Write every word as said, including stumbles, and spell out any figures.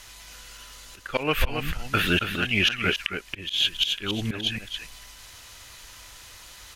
The colophon of the manuscript is still missing.